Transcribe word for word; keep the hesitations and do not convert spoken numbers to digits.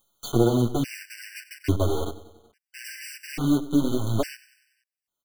solamente il valore.